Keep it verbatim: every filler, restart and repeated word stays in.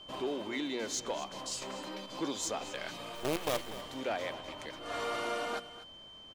do William Scott. Cruzada, uma aventura épica.